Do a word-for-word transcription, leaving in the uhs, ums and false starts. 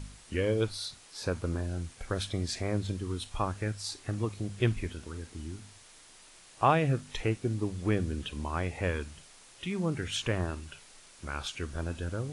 "Yes," said the man, thrusting his hands into his pockets and looking impudently at the youth. "I have taken the whim into my head. Do you understand, Master Benedetto?"